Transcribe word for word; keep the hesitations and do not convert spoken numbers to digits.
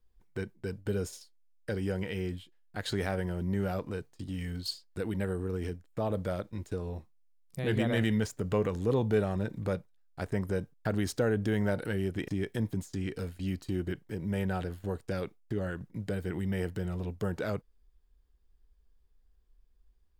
that, that bit us at a young age, actually having a new outlet to use that we never really had thought about until yeah, maybe gotta... maybe missed the boat a little bit on it. But I think that had we started doing that maybe at the, the infancy of YouTube, it, it may not have worked out to our benefit. We may have been a little burnt out.